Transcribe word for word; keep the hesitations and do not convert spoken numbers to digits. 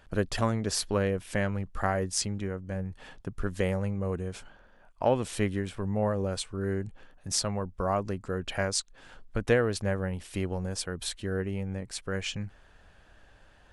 but a telling display of family pride seemed to have been the prevailing motive. All the figures were more or less rude, and some were broadly grotesque, but there was never any feebleness or obscurity in the expression.